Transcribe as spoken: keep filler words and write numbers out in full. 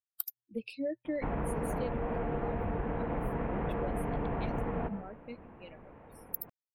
The character insisted on a life, which was an anthropomorphic universe.